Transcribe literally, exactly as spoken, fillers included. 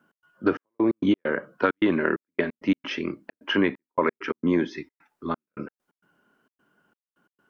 The following year Tavener began teaching at Trinity College of Music, London.